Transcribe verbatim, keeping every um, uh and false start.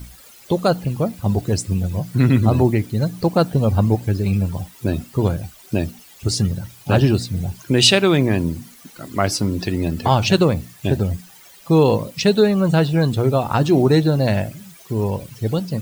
똑같은 걸 반복해서 듣는 거. 반복 읽기는 똑같은 걸 반복해서 읽는 거. 네. 그거예요. 네. 좋습니다. 네. 아주 좋습니다. 근데 쉐도잉은 말씀드리면 돼요. 아, 쉐도잉. 네. 쉐도잉. 그 쉐도잉은 사실은 저희가 아주 오래전에 그 세 번째